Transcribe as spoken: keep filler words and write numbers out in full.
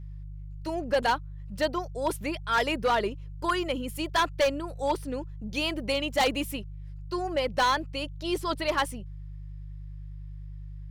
ਤੂੰ ਗਧਾ। ਜਦੋਂ ਉਸ ਦੇ ਆਲੇ ਦੁਆਲੇ ਕੋਈ ਨਹੀਂ ਸੀ ਤਾਂ ਤੈਨੂੰ ਉਸ ਨੂੰ ਗੇਂਦ ਦੇਣੀ ਚਾਹੀਦੀ ਸੀ। ਤੂੰ ਮੈਦਾਨ 'ਤੇ ਕੀ ਸੋਚ ਰਿਹਾ ਸੀ?